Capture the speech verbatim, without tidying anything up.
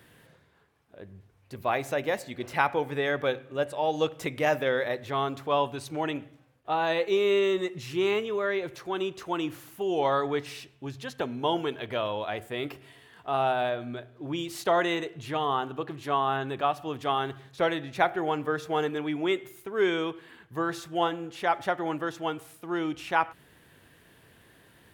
a device, I guess. You could tap over there, but let's all look together at John twelve this morning. Uh, in January of twenty twenty-four, which was just a moment ago, I think, um, we started John, the book of John, the Gospel of John, started in chapter one, verse one, and then we went through verse one, chap- chapter one, verse one through chapter